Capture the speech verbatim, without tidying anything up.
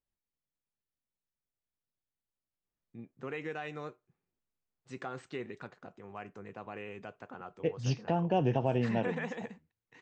んどれぐらいの時間スケールで書くかっていうのも割とネタバレだったかなとえ、申し訳時間ないと思うんがネタバレになるんですか？